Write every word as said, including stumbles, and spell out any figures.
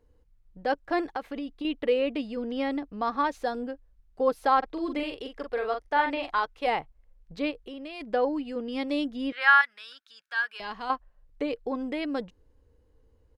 दक्खन अफ्रीकी trade union महासंघ COSATU दे इक प्रवक्ता ने आखेआ ऐ जे इ'नें दऊ यूनियनें गी रिहा नेईं कीता गेआ हा ते उं'दे मजूद